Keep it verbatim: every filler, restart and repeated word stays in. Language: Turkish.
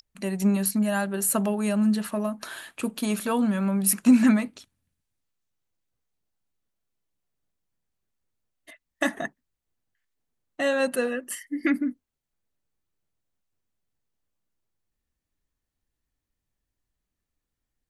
dinliyorsun genel böyle sabah uyanınca falan. Çok keyifli olmuyor mu müzik dinlemek? Evet, evet.